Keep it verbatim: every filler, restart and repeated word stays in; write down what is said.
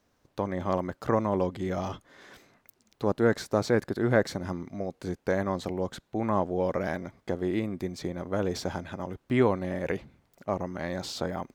Toni Halme kronologiaa. tuhatyhdeksänsataaseitsemänkymmentäyhdeksän hän muutti sitten enonsa luokse Punavuoreen, kävi Intin siinä välissä. Hän, hän oli pioneeri armeijassa ja